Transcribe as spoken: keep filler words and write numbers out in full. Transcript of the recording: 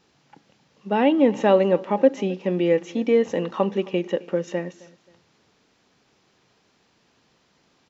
Buying and selling a property can be a tedious and complicated process.